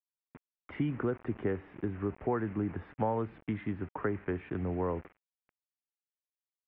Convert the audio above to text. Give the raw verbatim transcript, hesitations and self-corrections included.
T. glypticus is reportedly the smallest species of crayfish in the world.